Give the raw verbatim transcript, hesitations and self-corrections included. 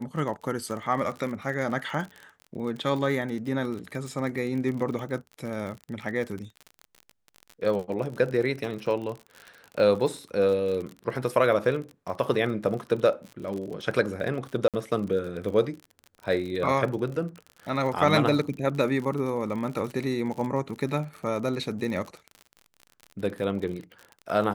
مخرج عبقري الصراحة، عامل أكتر من حاجة ناجحة، وإن شاء الله يعني يدينا الكذا سنة الجايين دي برضو حاجات آه، من حاجاته دي. يا والله بجد يا ريت يعني ان شاء الله. آه بص، آه روح انت اتفرج على فيلم. اعتقد يعني انت ممكن تبدا لو شكلك زهقان، ممكن تبدا مثلا بذا بودي. هي اه، هتحبه جدا. أنا عن فعلا ده اللي انا كنت هبدأ بيه برضو لما أنت قلت لي مغامرات وكده، فده اللي شدني أكتر. ده كلام جميل. انا